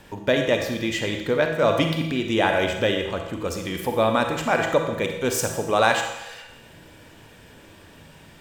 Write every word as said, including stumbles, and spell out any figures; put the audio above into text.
beidegződéseit követve a Wikipédiára is beírhatjuk az idő fogalmát, és már is kapunk egy összefoglalást.